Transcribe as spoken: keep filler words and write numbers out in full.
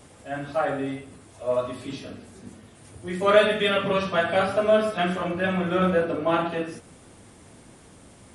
and highly uh, efficient. We've already been approached by customers, and from them we learned that the markets